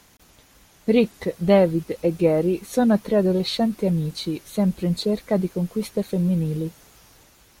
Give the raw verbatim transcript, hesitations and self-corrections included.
Rick, David e Gary sono tre adolescenti amici, sempre in cerca di conquiste femminili.